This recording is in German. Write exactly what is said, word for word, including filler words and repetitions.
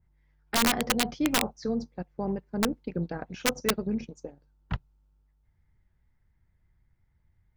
Eine alternative Auktionsplattform mit vernünftigem Datenschutz wäre wünschenswert.